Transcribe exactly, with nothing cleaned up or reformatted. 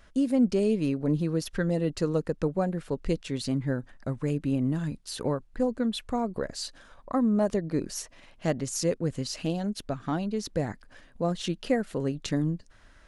Even Davy, when he was permitted to look at the wonderful pictures in her Arabian Nights or Pilgrim's Progress or Mother Goose, had to sit with his hands behind his back while she carefully turned